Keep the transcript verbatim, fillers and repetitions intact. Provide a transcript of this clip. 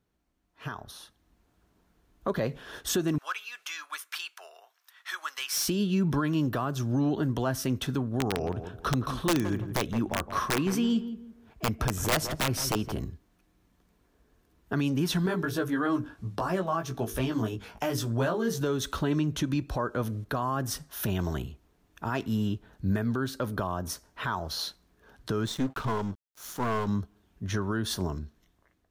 house. Okay, so then what do you do with people who, when they see you bringing God's rule and blessing to the world, conclude that you are crazy and possessed by Satan? I mean, these are members of your own biological family, as well as those claiming to be part of God's family, that is members of God's house, those who come from Jerusalem.